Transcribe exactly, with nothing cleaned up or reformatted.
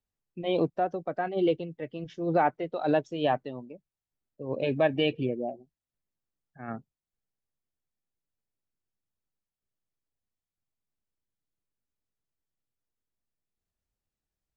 नहीं, उतना तो पता नहीं, लेकिन ट्रेकिंग शूज आते तो अलग से ही आते होंगे, तो एक बार देख लिया जाएगा। हाँ।